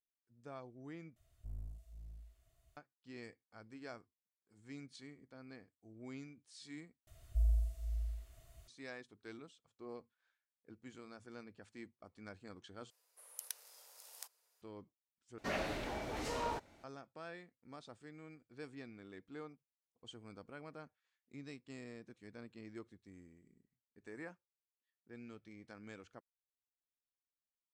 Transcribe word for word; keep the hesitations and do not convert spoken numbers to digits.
The Wind και αντί για Vinci ήταν Winci σι άι στο τέλος. Αυτό ελπίζω να θέλανε και αυτοί από την αρχή να το ξεχάσουν. Το... Αλλά πάει, μας αφήνουν, δεν βγαίνουν λέει πλέον όσο έχουν τα πράγματα. Είναι και τέτοιο, ήταν και ιδιόκτητη εταιρεία. Δεν είναι ότι ήταν μέρος